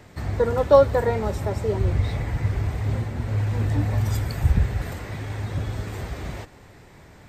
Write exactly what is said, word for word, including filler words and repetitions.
Pero no todo el terreno está así, amigos.